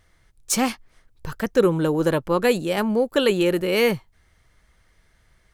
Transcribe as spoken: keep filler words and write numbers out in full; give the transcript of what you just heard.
ச்சே, பக்கத்து ரூம்ல ஊதுற புகை என் மூக்குல ஏறுதே.